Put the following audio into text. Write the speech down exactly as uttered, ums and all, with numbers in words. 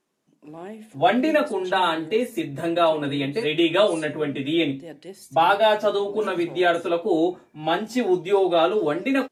వండినకుండా అంటే సిద్ధంగా ఉన్నది అంటే రెడీగా ఉన్నటువంటిది అని. బాగా చదువుకున్న విద్యార్థులకు మంచి ఉద్యోగాలు వండిన